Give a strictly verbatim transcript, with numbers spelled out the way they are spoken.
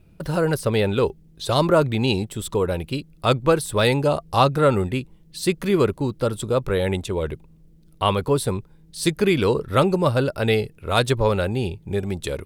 సాధారణ సమయంలో, సామ్రాజ్ఞిని చూసుకోవడానికి అక్బర్ స్వయంగా ఆగ్రా నుండి సిక్రీ వరకు తరచుగా ప్రయాణించేవాడు, ఆమె కోసం సిక్రీలో రంగ్ మహల్ అనే రాజభవనాన్ని నిర్మించారు.